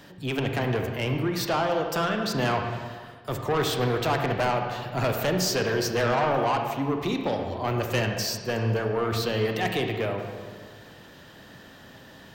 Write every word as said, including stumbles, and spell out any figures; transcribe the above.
even a kind of angry style at times. Now, of course, when we're talking about uh, fence sitters, there are a lot fewer people on the fence than there were, say, a decade ago.